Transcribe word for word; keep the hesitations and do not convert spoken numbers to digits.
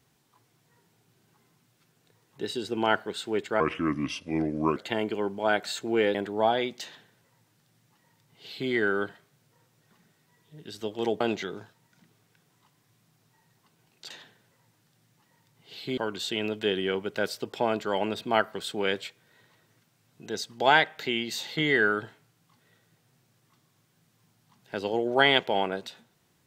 This is the micro switch right, right here, this little rectangular black switch, and right here is the little plunger. Here, hard to see in the video, but that's the plunger on this micro switch. This black piece here has a little ramp on it.